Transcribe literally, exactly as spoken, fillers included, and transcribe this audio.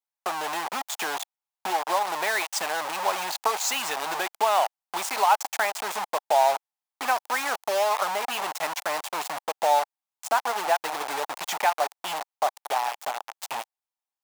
From the new Hoopsters, who will roam the Marriott Center in B Y U's first season in the Big twelve. We see lots of transfers in football. You know, three or four, or maybe even ten transfers in football. It's not really that big of a deal because you've got like eighty plus guys on the team.